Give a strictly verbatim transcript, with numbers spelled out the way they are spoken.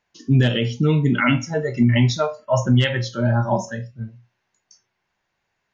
in der Rechnung den Anteil der Gemeinschaft aus der Mehrwertsteuer herausrechnen.